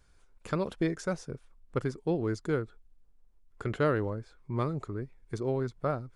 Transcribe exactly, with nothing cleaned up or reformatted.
cannot be excessive, but is always good. Contrariwise, melancholy is always bad.